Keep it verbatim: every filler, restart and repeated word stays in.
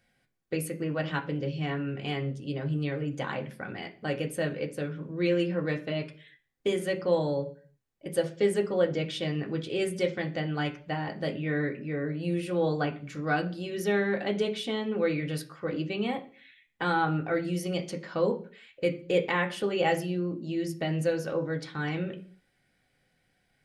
basically what happened to him, and, you know, he nearly died from it. Like it's a, it's a really horrific physical, it's a physical addiction, which is different than like that, that your, your usual like drug user addiction where you're just craving it, um, or using it to cope. It, it actually, as you use benzos over time,